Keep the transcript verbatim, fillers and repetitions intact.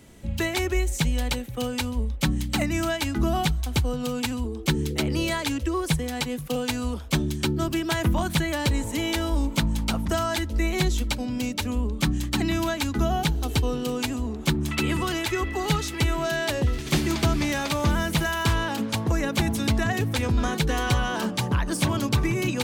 Baby, see I did for you. Anywhere you go, I follow you. Anyhow you do, say I did for you. No be my fault, say I did see you. After all the things you put me through. Anywhere you go, I follow you. Even if you push me away, you call me, I go answer. Oh, you be to die for your matter. I just wanna be your